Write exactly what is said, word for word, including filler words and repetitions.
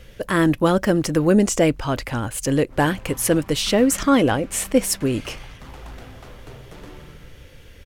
And welcome to the Women's Day podcast, a look back at some of the show's highlights this week.